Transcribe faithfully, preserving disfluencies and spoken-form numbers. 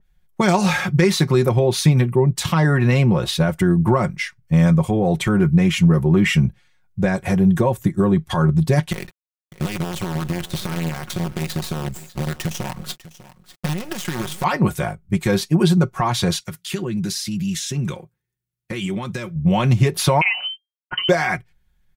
Well, basically, the whole scene had grown tired and aimless after grunge and the whole alternative nation revolution that had engulfed the early part of the decade. Labels were reduced to signing acts on the basis of one or two songs. And the industry was fine with that because it was in the process of killing the C D single. Hey, you want that one hit song? Bad.